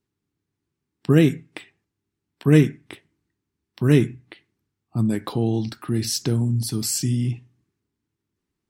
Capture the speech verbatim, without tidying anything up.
Break, break, break on thy cold grey stones, O sea.